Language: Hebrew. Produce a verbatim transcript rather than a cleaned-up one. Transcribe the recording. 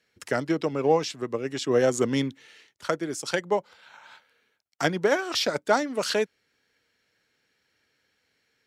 התקנתי אותו מראש, וברגע שהוא היה זמין, התחלתי לשחק בו. אני בערך שעתיים וחצי,